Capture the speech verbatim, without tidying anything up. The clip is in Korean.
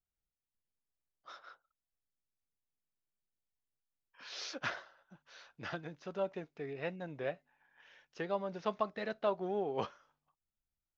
나는 초등학생 때 했는데 제가 먼저 선빵 때렸다고.